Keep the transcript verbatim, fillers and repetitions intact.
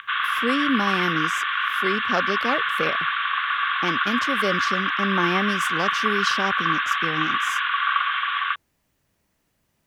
Free Miami's free public art fair, an intervention in Miami's luxury shopping experience.